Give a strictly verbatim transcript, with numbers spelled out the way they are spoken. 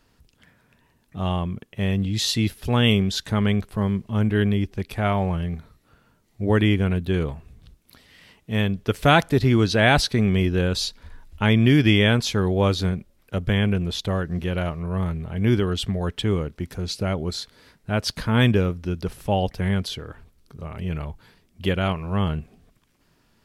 um, and you see flames coming from underneath the cowling, what are you going to do? And the fact that he was asking me this, I knew the answer wasn't abandon the start and get out and run. I knew there was more to it, because that was that's kind of the default answer, uh, you know, get out and run.